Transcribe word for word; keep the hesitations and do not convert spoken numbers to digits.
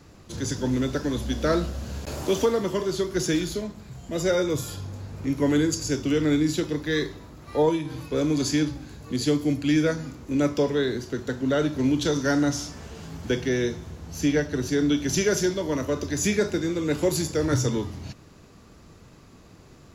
que se complementa con el hospital. Entonces fue la mejor decisión que se hizo, más allá de los inconvenientes que se tuvieron al inicio. Creo que hoy podemos decir misión cumplida, una torre espectacular y con muchas ganas de que siga creciendo y que siga siendo Guanajuato, que siga teniendo el mejor sistema de salud.